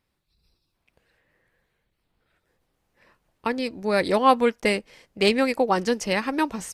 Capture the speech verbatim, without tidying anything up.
아니, 뭐야, 영화 볼 때 네 명이 꼭 완전 쟤야? 한 명 봤,